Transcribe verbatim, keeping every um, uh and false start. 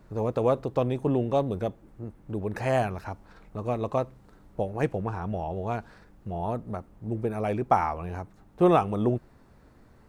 แต่ว่าแต่ว่าตอนนี้คุณลุงก็เหมือนกับดูบนแคร่แหละครับแล้วก็แล้วก็บอกให้ผมมาหาหมอบอกว่าหมอแบบลุงเป็นอะไรหรือเปล่านะครับช่วงหลังเหมือนลุง